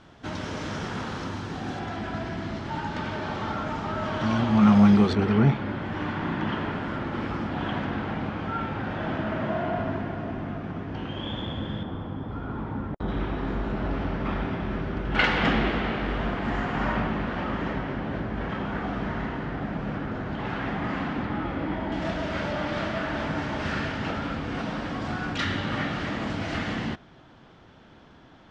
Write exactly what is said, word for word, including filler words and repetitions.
Oh, that one goes the other way.